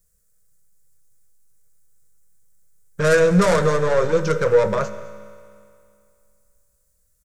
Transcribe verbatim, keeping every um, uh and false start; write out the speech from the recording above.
Eh, no, no, no, io giocavo a basket.